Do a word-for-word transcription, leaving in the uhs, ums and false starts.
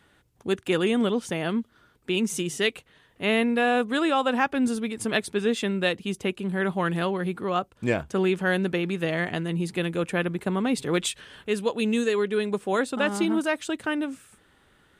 with Gilly and little Sam being seasick. And uh, really all that happens is we get some exposition that he's taking her to Hornhill, where he grew up, yeah. to leave her and the baby there, and then he's going to go try to become a maester, which is what we knew they were doing before. So that uh-huh. scene was actually kind of